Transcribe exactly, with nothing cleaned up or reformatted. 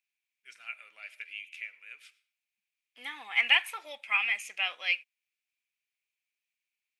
is not a life that he can live. No, and that's the whole promise about like